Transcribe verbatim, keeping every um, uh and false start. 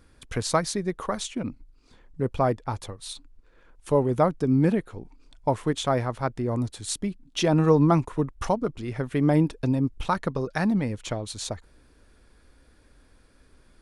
Precisely the question, replied Athos, for without the miracle of which I have had the honour to speak, General Monk would probably have remained an implacable enemy of Charles the Second.